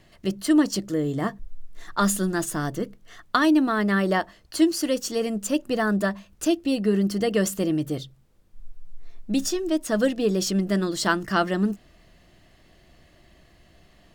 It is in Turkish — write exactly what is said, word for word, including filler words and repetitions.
ve tüm açıklığıyla, aslına sadık, aynı manayla tüm süreçlerin tek bir anda, tek bir görüntüde gösterimidir. Biçim ve tavır birleşiminden oluşan kavramın